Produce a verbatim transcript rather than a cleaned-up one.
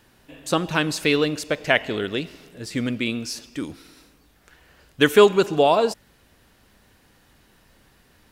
sometimes failing spectacularly, as human beings do. They're filled with laws